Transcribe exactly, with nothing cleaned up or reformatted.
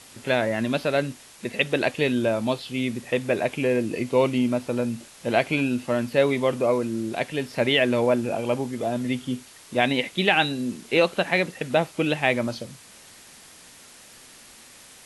فكرة يعني مثلا بتحب الاكل المصري، بتحب الاكل الايطالي مثلا، الاكل الفرنساوي برضو، او الاكل السريع اللي هو اللي اغلبه بيبقى امريكي؟ يعني احكي لي عن ايه اكتر حاجة بتحبها في كل حاجة مثلا.